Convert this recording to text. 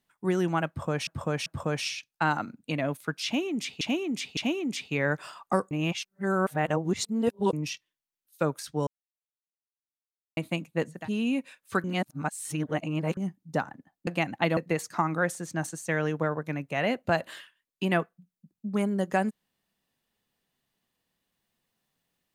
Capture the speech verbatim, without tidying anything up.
really want to push, push, push, um, you know, for change, change, change here, our folks will, I think that the key for getting done. Again, I don't think this Congress is necessarily where we're going to get it, but, you know, when the gun